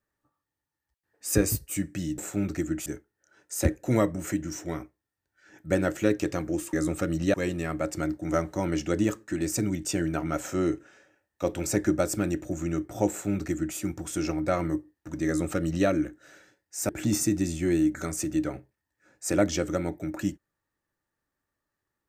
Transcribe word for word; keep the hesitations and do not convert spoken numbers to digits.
C'est stupide, fonde révulsive. C'est con à bouffer du foin. Ben Affleck est un Bruce Wayne familial, Wayne est un Batman convaincant, mais je dois dire que les scènes où il tient une arme à feu, quand on sait que Batman éprouve une profonde révulsion pour ce genre d'arme pour des raisons familiales, ça plissait des yeux et grinçait des dents. C'est là que j'ai vraiment compris